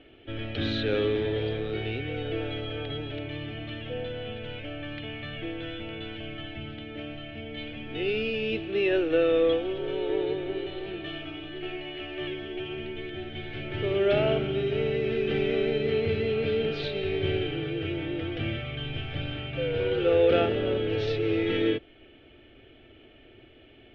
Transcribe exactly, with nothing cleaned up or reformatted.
So leave me alone. Leave me alone. For I miss you. Oh Lord, I